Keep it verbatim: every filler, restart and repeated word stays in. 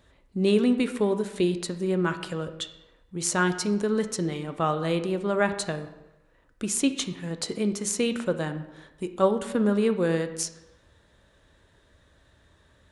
Kneeling before the feet of the Immaculate, reciting the litany of Our Lady of Loreto, beseeching her to intercede for them, the old familiar words,